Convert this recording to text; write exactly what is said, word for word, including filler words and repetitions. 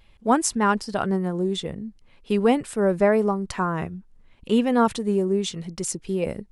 Once mounted on an illusion, he went for a very long time, even after the illusion had disappeared.